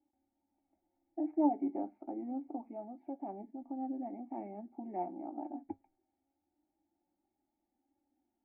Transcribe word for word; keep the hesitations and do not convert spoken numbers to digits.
مثل آدیداس آدیداس اقیانوس را تمیز می‌کند و در این فرآیند پول در می‌آورد.